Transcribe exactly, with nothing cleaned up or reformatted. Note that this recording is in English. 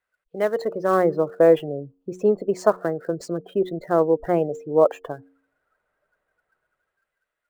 He never took his eyes off Virginie. He seemed to be suffering from some acute and terrible pain as he watched her.